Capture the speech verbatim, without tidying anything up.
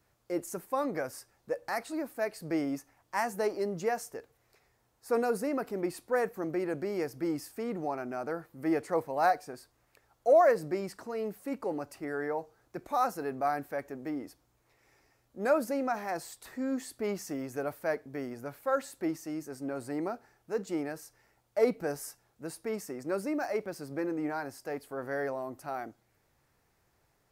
It's a fungus that actually affects bees as they ingest it. So nosema can be spread from bee to bee as bees feed one another via trophallaxis, or as bees clean fecal material deposited by infected bees. Nosema has two species that affect bees. The first species is Nosema, the genus, Apis, the species. Nosema apis has been in the United States for a very long time.